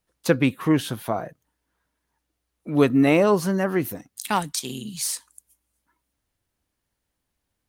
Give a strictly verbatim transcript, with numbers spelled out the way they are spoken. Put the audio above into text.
to be crucified with nails and everything. Oh, geez.